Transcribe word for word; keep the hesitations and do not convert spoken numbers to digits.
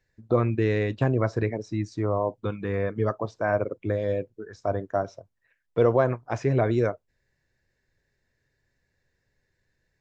donde ya no iba a hacer ejercicio, donde me iba a costar leer, estar en casa. Pero bueno, así es la vida.